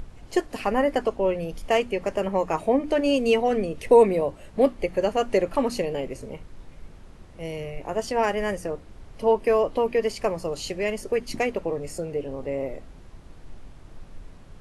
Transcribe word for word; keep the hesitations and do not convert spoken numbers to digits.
ちょっと離れたところに行きたいっていう方の方が本当に日本に興味を持ってくださってるかもしれないですね。えー、私はあれなんですよ。東京、東京でしかもそう渋谷にすごい近いところに住んでるので、